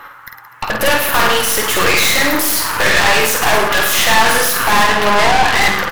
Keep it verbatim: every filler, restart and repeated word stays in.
Other funny situations arise out of Shaz's paranoia and